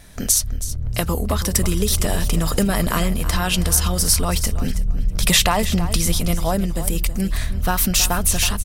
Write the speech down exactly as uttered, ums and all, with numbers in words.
Er beobachtete die Lichter, die noch immer in allen Etagen des Hauses leuchteten. Die Gestalten, die sich in den Räumen bewegten, warfen schwarze Schatten